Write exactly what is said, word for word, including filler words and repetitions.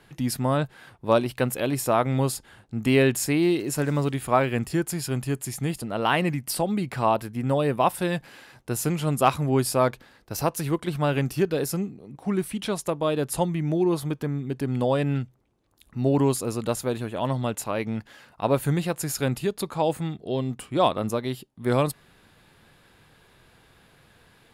diesmal, weil ich ganz ehrlich sagen muss, ein D L C ist halt immer so die Frage, rentiert sich's, rentiert sich's nicht, und alleine die Zombie-Karte, die neue Waffe, das sind schon Sachen, wo ich sage, das hat sich wirklich mal rentiert, da sind coole Features dabei, der Zombie-Modus mit dem, mit dem neuen Modus, also das werde ich euch auch nochmal zeigen, aber für mich hat es sich rentiert zu kaufen, und ja, dann sage ich, wir hören uns.